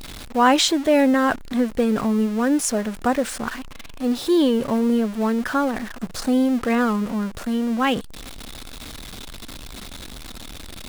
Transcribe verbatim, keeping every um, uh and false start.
Why should there not have been only one sort of butterfly, and he only of one color, a plain brown or a plain white?